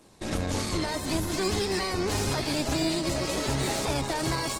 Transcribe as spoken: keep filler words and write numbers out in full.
На звезду и нам погляди, это наш